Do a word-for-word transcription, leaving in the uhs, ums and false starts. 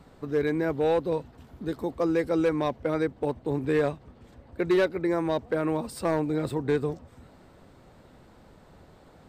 ਦੇ ਰਹਿੰਦੇ ਆ ਬਹੁਤ। ਦੇਖੋ ਕੱਲੇ ਕੱले मापियां दे पुੱਤ ਹੁੰਦੇ ਆ, ਕਿੱਡੀਆਂ ਕਿੱਡੀਆਂ मापियां ਨੂੰ आसां ਹੁੰਦੀਆਂ ਤੁਹਾਡੇ ਤੋਂ।